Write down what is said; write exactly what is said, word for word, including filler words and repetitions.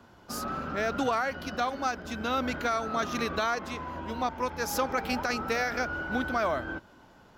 É, do ar, que dá uma dinâmica, uma agilidade e uma proteção para quem está em terra muito maior.